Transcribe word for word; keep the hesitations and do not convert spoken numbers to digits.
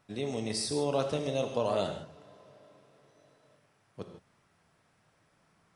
علمني السورة من القرآن.